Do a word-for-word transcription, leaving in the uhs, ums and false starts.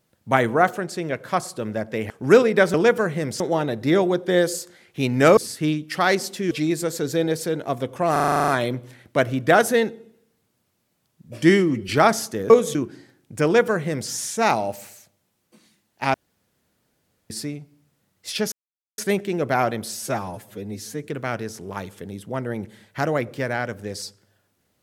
by referencing a custom that they really doesn't deliver him. Doesn't want to deal with this. He knows he tries to, Jesus is innocent of the crime, but he doesn't do justice. He goes to deliver himself out. You see, he's just thinking about himself, and he's thinking about his life, and he's wondering, how do I get out of this